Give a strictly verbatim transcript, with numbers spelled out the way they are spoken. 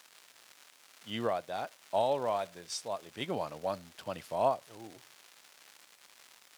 You ride that. I'll ride the slightly bigger one, a one twenty-five. Ooh.